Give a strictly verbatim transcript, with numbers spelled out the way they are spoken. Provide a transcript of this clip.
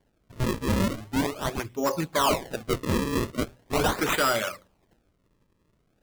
Een important part of the Worcestershire.